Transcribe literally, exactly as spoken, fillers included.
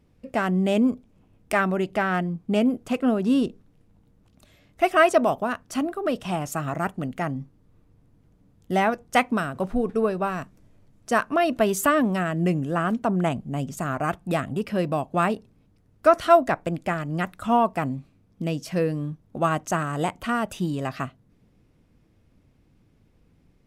การเน้นการบริการเน้นเทคโนโลยีคล้ายๆจะบอกว่าฉันก็ไม่แคร์สหรัฐเหมือนกันแล้วแจ็คหม่าก็พูดด้วยว่าจะไม่ไปสร้างงานหนึ่งล้านตำแหน่งในสหรัฐอย่างที่เคยบอกไว้ก็เท่ากับเป็นการงัดข้อกันในเชิงวาจาและท่าทีล่ะค่ะ